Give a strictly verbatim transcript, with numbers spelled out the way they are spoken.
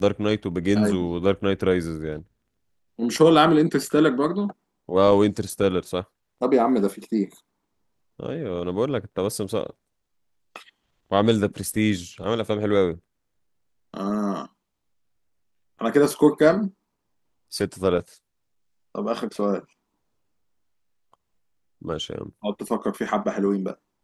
دارك نايت وبيجنز ايوه، ودارك نايت رايزز يعني. ومش هو اللي عامل انترستيلر برضه؟ واو انترستيلر صح. طب يا عم ده في كتير. ايوه انا بقول لك انت بس مسقط. وعامل ذا برستيج، عامل افلام حلوه قوي. اه، انا كده سكور كام؟ ستة ثلاثة. طب اخر سؤال، ماشي يا عم. اقعد تفكر فيه حبة حلوين بقى.